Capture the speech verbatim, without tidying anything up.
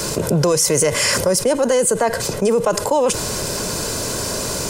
досвідзе. Вось мне падаецца так невыпадкова,